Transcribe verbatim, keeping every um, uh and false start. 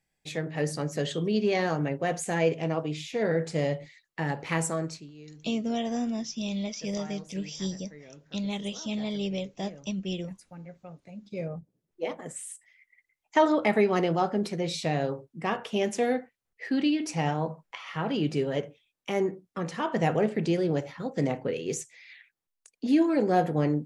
and post on social media, on my website, and I'll be sure to uh, pass on to you. Eduardo nació en la ciudad de Trujillo, en la región La Libertad, en Perú. That's wonderful. Thank you. Yes. Hello, everyone, and welcome to the show. Got cancer? Who do you tell? How do you do it? And on top of that, what if you're dealing with health inequities? You or a loved one